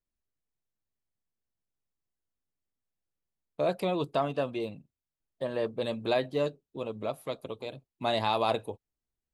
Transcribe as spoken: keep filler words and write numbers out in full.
¿Sabes qué me gustaba a mí también? En el, en el Blackjack, o en el Black Flag creo que era, manejaba barco.